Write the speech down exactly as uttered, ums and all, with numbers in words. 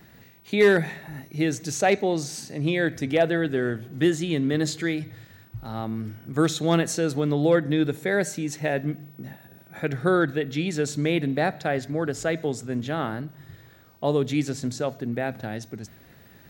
Here, his disciples and he are together. They're busy in ministry. Um, verse one, it says, when the Lord knew the Pharisees had, had heard that Jesus made and baptized more disciples than John, although Jesus himself didn't baptize, but his